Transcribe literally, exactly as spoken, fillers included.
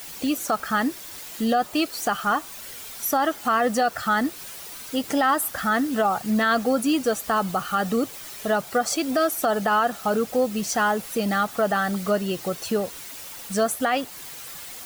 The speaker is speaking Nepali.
तीस खान, लतिफ शाह, सरफार्ज खान, इखलास खान र नागोजी जस्ता बहादुर र प्रसिद्ध सरदारहरूको विशाल सेना प्रदान गरिएको थियो, जसलाई